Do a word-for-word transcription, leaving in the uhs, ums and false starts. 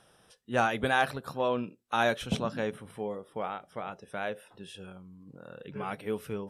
Ja, ik ben eigenlijk gewoon Ajax-verslaggever voor, voor, A, voor A T vijf. Dus um, uh, ik maak heel veel